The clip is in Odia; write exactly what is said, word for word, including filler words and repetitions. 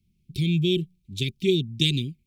ଥମ୍ବୁର ଜାତୀୟ ଉଦ୍ୟାନ